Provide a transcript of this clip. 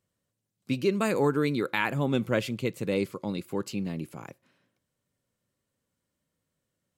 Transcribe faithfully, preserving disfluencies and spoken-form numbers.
Begin by ordering your at-home impression kit today for only fourteen ninety-five dollars.